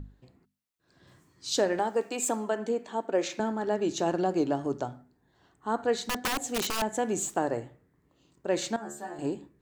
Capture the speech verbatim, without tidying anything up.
शरणागती संबंधित हा प्रश्न मला विचारला गेला होता. हा प्रश्न त्याच विषयाचा विस्तार आहे. प्रश्न असा आहे,